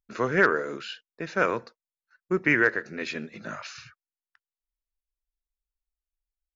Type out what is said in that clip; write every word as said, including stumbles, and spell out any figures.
For heroes, they felt, would be recognition enough.